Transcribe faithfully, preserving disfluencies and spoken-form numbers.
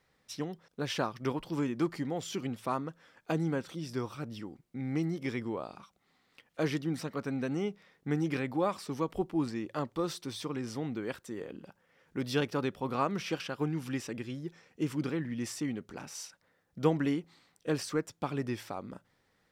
La charge de retrouver des documents sur une femme, animatrice de radio, Ménie Grégoire. Âgée d'une cinquantaine d'années, Ménie Grégoire se voit proposer un poste sur les ondes de R T L. Le directeur des programmes cherche à renouveler sa grille et voudrait lui laisser une place. D'emblée, elle souhaite parler des femmes.